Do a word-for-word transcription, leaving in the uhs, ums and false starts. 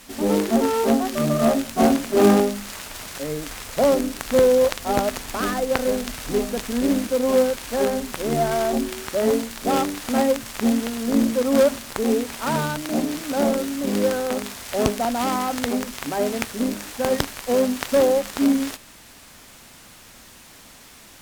Kom zo uit Bayern, met het linkerroute her. Zij gaf mij die linkerroute aan in mijn meer. Und dann nahm ich meinen Schlüssel und zog die